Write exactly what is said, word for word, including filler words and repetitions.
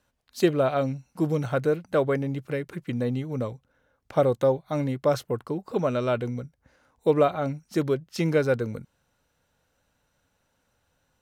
जेब्ला आं गुबुन हादोर दावबायनायनिफ्राय फैफिन्नायनि उनाव भारतआव आंनि पासपर्टखौ खोमाना लादोंमोन, अब्ला आं जोबोद जिंगा जादोंमोन।